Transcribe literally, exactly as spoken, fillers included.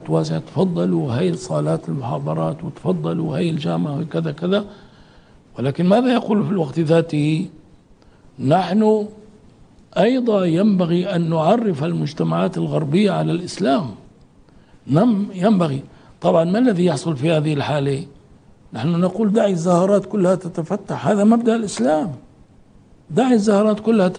واسعة، تفضلوا هي الصالات المحاضرات وتفضلوا هي الجامعة وكذا كذا، ولكن ماذا يقول في الوقت ذاته؟ نحن أيضا ينبغي أن نعرف المجتمعات الغربية على الإسلام. نعم ينبغي. طبعا ما الذي يحصل في هذه الحالة؟ نحن نقول دعي الزهرات كلها تتفتح، هذا مبدأ الإسلام، دعي الزهرات كلها